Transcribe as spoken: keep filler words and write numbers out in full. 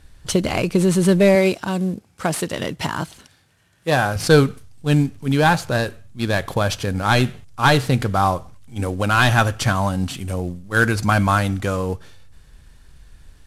today, because this is a very unprecedented path. Yeah. So when when you ask that me that question, I I think about, you know, when I have a challenge, you know, where does my mind go?